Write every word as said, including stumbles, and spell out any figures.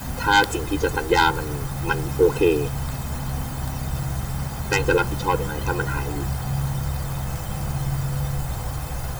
ถ้าสิ่งที่จะสัญญามันมันโอเคแป้งจะรับผิดชอบยังไงถ้ามันหาย